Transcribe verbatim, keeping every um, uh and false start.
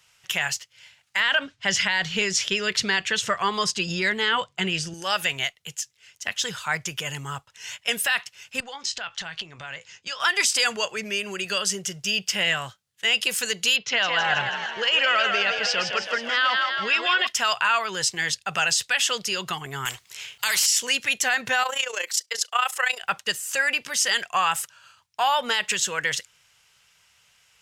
podcast. Adam has had his Helix mattress for almost a year now, and he's loving it. It's it's actually hard to get him up. In fact, he won't stop talking about it. You'll understand what we mean when he goes into detail. Thank you for the detail, Adam, later on the episode. But for now, we want to tell our listeners about a special deal going on. Our Sleepy Time Pal Helix is offering up to thirty percent off all mattress orders